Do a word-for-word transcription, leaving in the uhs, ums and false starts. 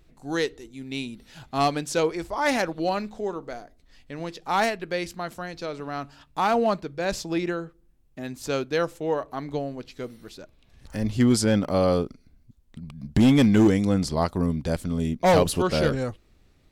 grit that you need. Um, and so if I had one quarterback in which I had to base my franchise around, I want the best leader, and so therefore I'm going with Jacoby Brissett. And he was in uh, – being in New England's locker room definitely oh, helps with that. Oh, for sure. Yeah.